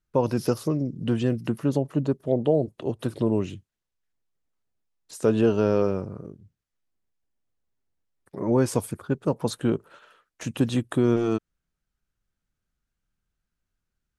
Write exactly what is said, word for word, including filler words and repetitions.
par des personnes deviennent de plus en plus dépendantes aux technologies. C'est-à-dire, euh, ouais, ça fait très peur parce que tu te dis que